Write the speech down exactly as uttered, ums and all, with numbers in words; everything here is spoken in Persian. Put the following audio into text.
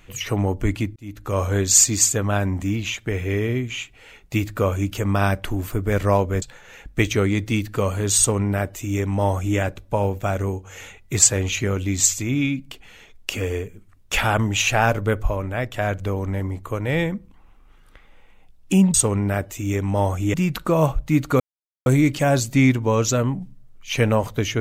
شما بگید دیدگاه سیستم اندیش بهش، دیدگاهی که معطوف به رابط به جای دیدگاه سنتی ماهیت باور و اسنشیالیستیک که کم شر به پا نکرده و نمی کنه، این سنتی ماهیت دیدگاه دیدگاهی که از دیر بازم شناخته شده